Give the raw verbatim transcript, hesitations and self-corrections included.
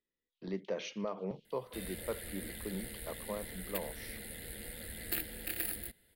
Les taches marron portent des papilles coniques à pointe blanche.